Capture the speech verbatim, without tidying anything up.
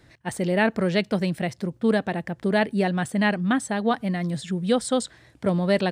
acelerar proyectos de infraestructura para capturar y almacenar más agua en años lluviosos, promover la